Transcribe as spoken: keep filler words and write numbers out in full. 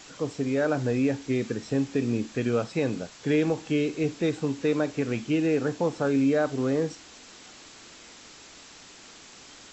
con seriedad las medidas que presente el Ministerio de Hacienda. Creemos que este es un tema que requiere responsabilidad, prudencia